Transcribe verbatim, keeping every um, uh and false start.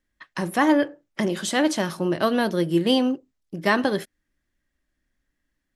אבל אני חושבת שאנחנו מאוד מאוד רגילים, גם ברפואה,